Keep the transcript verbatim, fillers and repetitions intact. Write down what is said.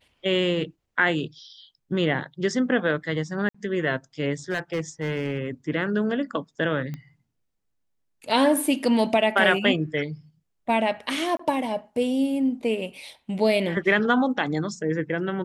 Eh, ahí, mira, yo siempre veo que allá hacen una actividad que es la que se tiran de un helicóptero, eh, Ah, sí, como paracaidismo. parapente, Para, ah, parapente. Bueno, se tiran de una montaña, no sé, se tiran de una